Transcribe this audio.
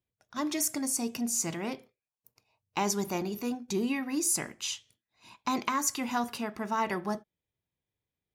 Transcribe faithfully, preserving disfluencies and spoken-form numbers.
I'm just going to say consider it. As with anything, do your research and ask your healthcare provider what